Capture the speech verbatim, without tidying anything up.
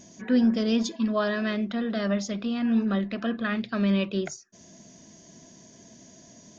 to encourage environmental diversity and multiple plant communities.